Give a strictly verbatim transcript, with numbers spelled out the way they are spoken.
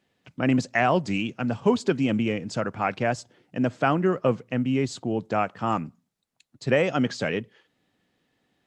My name is Al D. I'm the host of the M B A Insider Podcast and the founder of M B A school dot com. Today, I'm excited